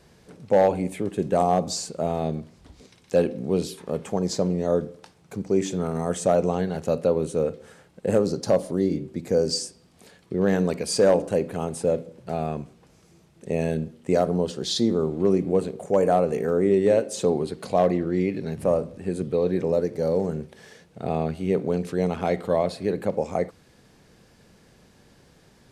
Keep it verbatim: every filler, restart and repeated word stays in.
ball he threw to Dobbs um, that was a twenty-some yard completion on our sideline. I thought that was a it was a tough read because we ran like a sail type concept, um, and the outermost receiver really wasn't quite out of the area yet, so it was a cloudy read, and I thought his ability to let it go, and uh, he hit Winfrey on a high cross. He hit a couple high